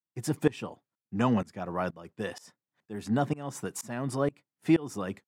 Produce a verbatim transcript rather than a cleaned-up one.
It's official. No one's got a ride like this. There's nothing else that sounds like, feels like,